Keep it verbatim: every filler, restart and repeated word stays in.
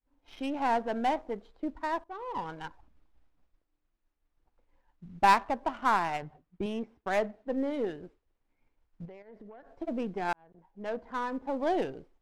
she has a message to pass on. Back at the hive, bee spreads the news. There's work to be done, no time to lose.